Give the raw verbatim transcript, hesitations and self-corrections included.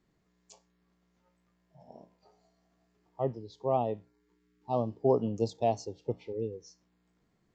uh, hard to describe how important this passage of Scripture is.